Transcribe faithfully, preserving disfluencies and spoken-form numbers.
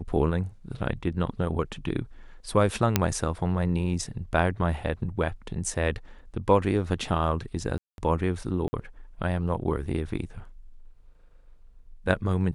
appalling that I did not know what to do. So I flung myself on my knees and bowed my head and wept and said, "The body of a child is as the body of the Lord. I am not worthy of either." That moment